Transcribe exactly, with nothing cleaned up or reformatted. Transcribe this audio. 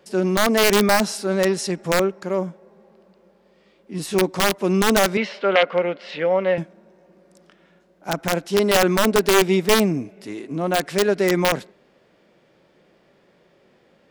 Cristo non è rimasto nel sepolcro, il suo corpo non ha visto la corruzione, appartiene al mondo dei viventi, non a quello dei morti.